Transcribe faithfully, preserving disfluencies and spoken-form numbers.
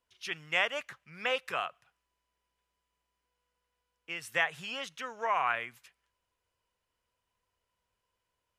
genetic makeup is that he is derived